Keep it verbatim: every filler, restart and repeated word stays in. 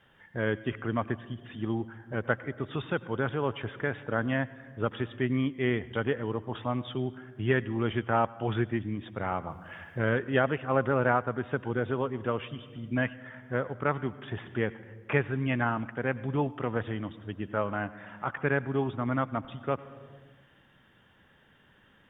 těch klimatických cílů, tak i to, co se podařilo české straně za přispění i řady europoslanců, je důležitá pozitivní zpráva. Já bych ale byl rád, aby se podařilo i v dalších týdnech opravdu přispět ke změnám, které budou pro veřejnost viditelné a které budou znamenat například